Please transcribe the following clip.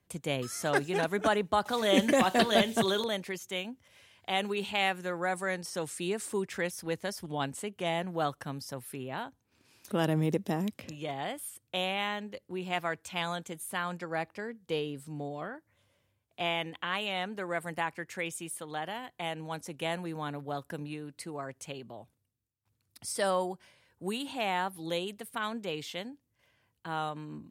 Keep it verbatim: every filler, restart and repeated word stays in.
today. So, you know, everybody buckle in, buckle in. It's a little interesting. And we have the Reverend Sophia Futris with us once again. Welcome, Sophia. Glad I made it back. Yes. And we have our talented sound director, Dave Moore. And I am the Reverend Doctor Tracy Saletta. And once again, we want to welcome you to our table. So we have laid the foundation um,